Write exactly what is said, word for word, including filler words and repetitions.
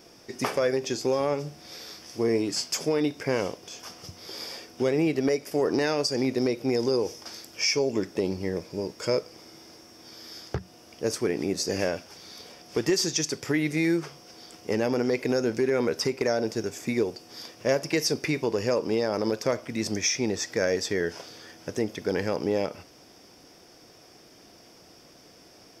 fifty-five inches long, weighs twenty pounds. What I need to make for it now is I need to make me a little shoulder thing here, a little cup. That's what it needs to have. But this is just a preview, and I'm going to make another video. I'm going to take it out into the field. I have to get some people to help me out. I'm going to talk to these machinist guys here. I think they're going to help me out.